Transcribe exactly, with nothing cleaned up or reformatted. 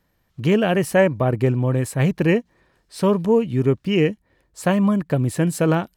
ᱜᱮᱞᱟᱨᱮᱥᱟᱭ ᱵᱟᱨᱜᱮᱞ ᱢᱚᱲᱮ ᱥᱟᱹᱦᱤᱛ ᱨᱮ ᱥᱚᱨᱵᱚ ᱤᱭᱩᱨᱳᱯᱤᱭᱚ ᱥᱟᱭᱢᱚᱱ ᱠᱚᱢᱤᱥᱚᱱ ᱥᱟᱞᱟᱜ